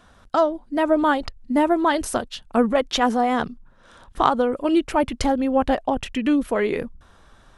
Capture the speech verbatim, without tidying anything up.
"Oh, never mind, never mind such, a wretch as I am. Father, only try to tell me what I ought to do for you."